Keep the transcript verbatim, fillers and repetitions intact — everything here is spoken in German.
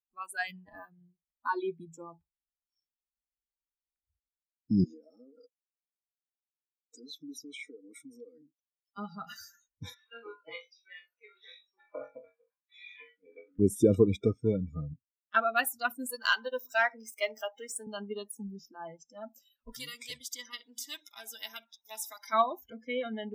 war sein ähm, Alibi-Job. Ja, das ist ein bisschen schwer, muss ich schon sagen. Aha. Das ist echt schwer, das gebe ich euch zu. Mir ist die Antwort nicht dafür einfallen. Aber weißt du, dafür sind andere Fragen, die scannen gerade durch, sind dann wieder ziemlich leicht, ja. Okay, dann gebe ich dir halt einen Tipp. Also er hat was verkauft, okay, und wenn du